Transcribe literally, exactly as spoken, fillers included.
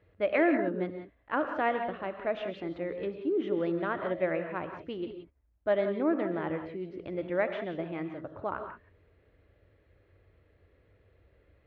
The air movement outside of the high-pressure center is usually not at a very high speed, but in northern latitudes in the direction of the hands of a clock.